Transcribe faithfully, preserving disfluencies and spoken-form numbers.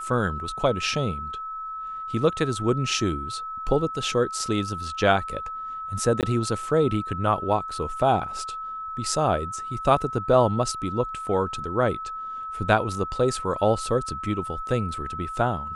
Fernd was quite ashamed. He looked at his wooden shoes, pulled at the short sleeves of his jacket, and said that he was afraid he could not walk so fast. Besides, he thought that the bell must be looked for to the right, for that was the place where all sorts of beautiful things were to be found.